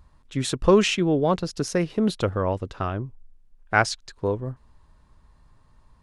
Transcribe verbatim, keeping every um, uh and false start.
"Do you suppose she will want us to say hymns to her all the time?" asked Clover.